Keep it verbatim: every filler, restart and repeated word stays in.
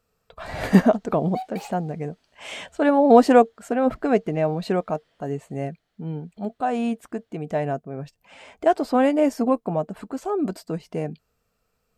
とかとか思ったりしたんだけど、それも面白く、それも含めてね、面白かったですね。うん。もう一回作ってみたいなと思いました。で、あとそれね、すごくまた副産物として、